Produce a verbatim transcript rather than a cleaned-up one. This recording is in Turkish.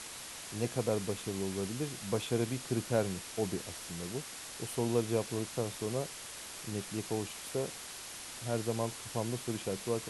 Ne kadar başarılı olabilir? Başarı bir kriter mi? O bir aslında bu. O soruları cevapladıktan sonra netliğe kavuşursa her zaman kafamda soru işareti olarak